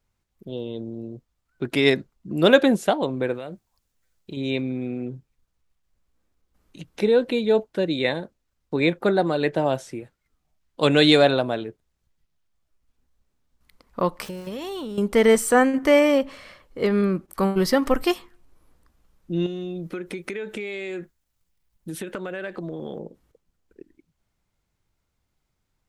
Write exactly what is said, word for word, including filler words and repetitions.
Em, porque no lo he pensado, en verdad. Y, em, y creo que yo optaría por ir con la maleta vacía o no llevar la maleta. Ok, interesante em, conclusión. ¿Por qué? Mm, porque creo que, de cierta manera, como